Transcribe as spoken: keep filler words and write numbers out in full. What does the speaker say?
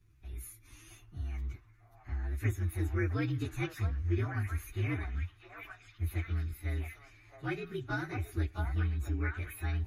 And uh, the first one says, we're avoiding detection. We don't want to scare them. The second one says, why did we bother selecting humans who work at science